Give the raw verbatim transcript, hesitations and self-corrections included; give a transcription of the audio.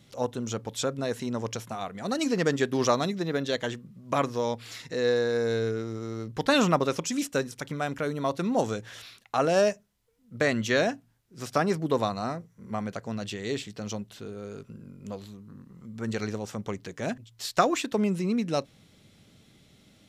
o tym, że potrzebna jest jej nowoczesna armia. Ona nigdy nie będzie duża, ona nigdy nie będzie jakaś bardzo yy, potężna, bo to jest oczywiste, w takim małym kraju nie ma o tym mowy, ale będzie, zostanie zbudowana, mamy taką nadzieję, jeśli ten rząd yy, no, będzie realizował swoją politykę. Stało się to między innymi dla